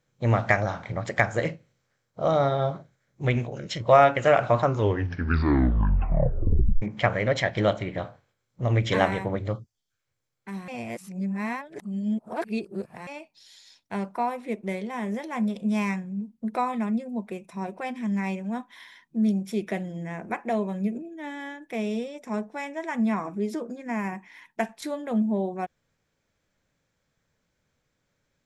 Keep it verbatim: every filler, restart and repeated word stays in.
nhưng mà càng làm thì nó sẽ càng dễ. Ờ, mình cũng trải qua cái giai đoạn khó khăn rồi thì bây giờ mình cảm thấy nó chả kỷ luật gì cả, mà mình chỉ làm việc À, của mình thôi. à, nhưng mà ừm, bất kỳ ờ, coi việc đấy là rất là nhẹ nhàng, coi nó như một cái thói quen hàng ngày, đúng không? Mình chỉ cần, à, bắt đầu bằng những, a, cái thói quen rất là nhỏ, ví dụ như là đặt chuông đồng hồ vào